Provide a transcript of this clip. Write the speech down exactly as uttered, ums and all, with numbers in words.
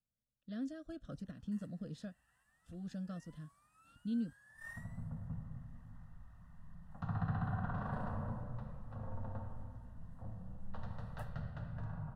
梁家辉跑去打听怎么回事，服务生告诉他，你女